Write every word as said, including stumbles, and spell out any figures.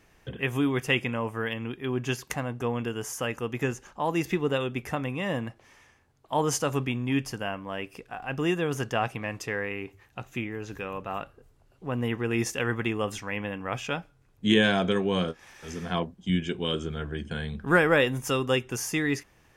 if we were taken over, and it would just kind of go into this cycle, because all these people that would be coming in, all this stuff would be new to them. Like, I believe there was a documentary a few years ago about when they released Everybody Loves Raymond in Russia. Yeah, there was, and how huge it was and everything. Right, right. And so, like, the series